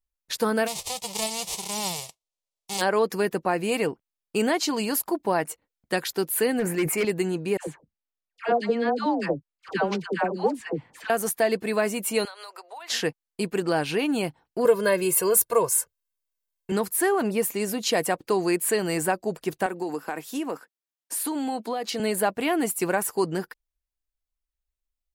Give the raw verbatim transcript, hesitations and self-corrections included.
что она растет у границ рая. Народ в это поверил и начал ее скупать, так что цены взлетели до небес. Правда, ненадолго, потому что торговцы сразу стали привозить ее намного больше, и предложение уравновесило спрос. Но в целом, если изучать оптовые цены и закупки в торговых архивах, суммы, уплаченные за пряности в расходных